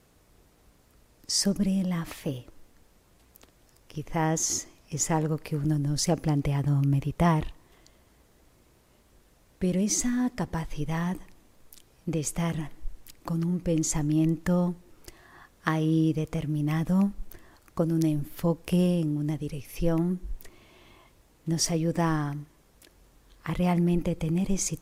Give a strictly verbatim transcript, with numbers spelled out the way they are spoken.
sobre la fe. Quizás es algo que uno no se ha planteado meditar, pero esa capacidad de estar con un pensamiento ahí determinado, con un enfoque en una dirección, nos ayuda a realmente tener ese